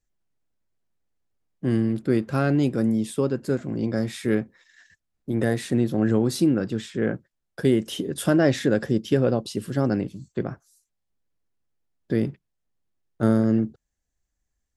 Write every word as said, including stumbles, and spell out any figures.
嗯，对，它那个你说的这种应该是，应该是那种柔性的，就是可以贴穿戴式的，可以贴合到皮肤上的那种，对吧？对，嗯，